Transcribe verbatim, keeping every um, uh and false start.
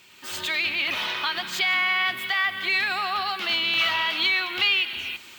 Street on the chance that you meet and you meet